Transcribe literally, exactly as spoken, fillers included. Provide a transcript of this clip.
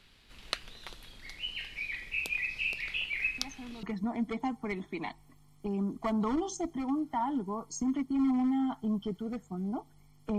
Que es, ¿no? Empezar por el final. Eh, cuando uno se pregunta algo, siempre tiene una inquietud de fondo